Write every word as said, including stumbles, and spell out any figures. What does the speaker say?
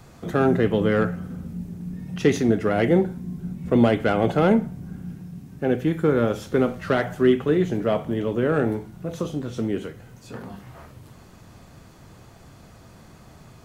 turntable there, Chasing the Dragon from Mike Valentine. And if you could uh, spin up track three, please, and drop the needle there, and let's listen to some music. Certainly.